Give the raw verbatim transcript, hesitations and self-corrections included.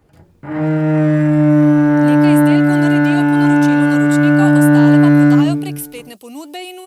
Nekaj izdelkov naredijo po naročilu naročnika, ostale pa prodajo prek spletne ponudbe in v